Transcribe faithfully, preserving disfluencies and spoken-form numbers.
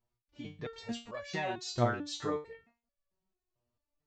He dipped his brush and started stroking.